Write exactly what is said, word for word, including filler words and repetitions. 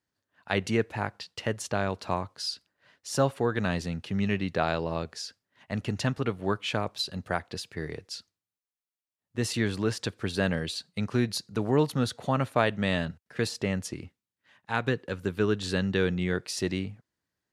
idea-packed TED-style talks, self-organizing community dialogues, and contemplative workshops and practice periods. This year's list of presenters includes the world's most quantified man, Chris Stancy, abbot of the Village Zendo in New York City,